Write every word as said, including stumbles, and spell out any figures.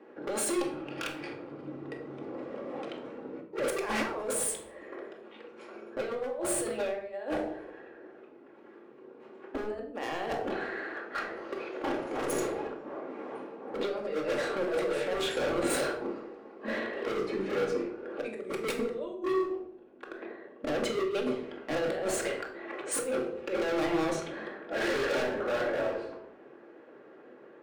We'll see. It's got a house. A little sitting area. And then Matt. Do you want me to like how the French goes? That's too fancy. I could be now T V at a desk. Sleep bigger than my house. I get that in the crack house.